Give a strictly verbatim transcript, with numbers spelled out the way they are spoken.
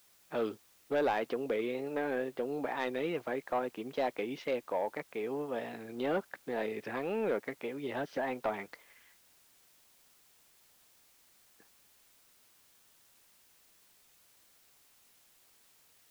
Ừ, với lại chuẩn bị nó chuẩn bị ai nấy phải coi kiểm tra kỹ xe cộ các kiểu và nhớt rồi thắng rồi các kiểu gì hết cho an toàn.